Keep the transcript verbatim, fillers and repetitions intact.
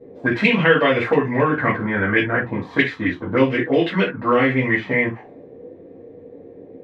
The team hired by the Ford Motor Company in the mid nineteen sixties to build the ultimate driving machine